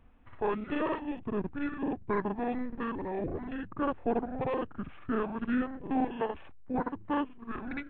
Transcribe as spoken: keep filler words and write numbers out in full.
Fallado, te pido perdón de la única forma que se abriendo las puertas de mi